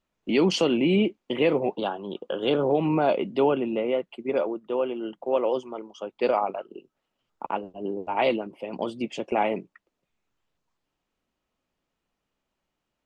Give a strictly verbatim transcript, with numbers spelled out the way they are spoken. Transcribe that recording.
يوصل ليه غيره، يعني غير هم الدول اللي هي الكبيرة أو الدول القوى العظمى المسيطرة على ال- على العالم، فاهم قصدي بشكل عام.